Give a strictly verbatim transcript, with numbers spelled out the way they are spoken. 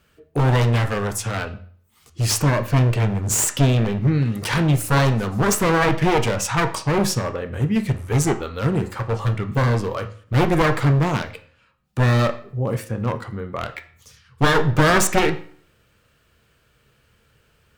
or they never return. You start thinking and scheming, hmm, can you find them? What's their I P address? How close are they? Maybe you could visit them. They're only a couple hundred miles away. Maybe they'll come back. But what if they're not coming back? Well, Basket